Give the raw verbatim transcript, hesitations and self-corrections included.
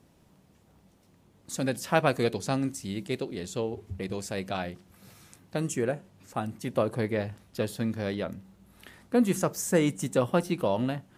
上帝差派佢嘅獨生子基督耶穌嚟到世界，跟住咧，凡接待佢嘅就係信佢嘅人。跟住十四節就開始講咧，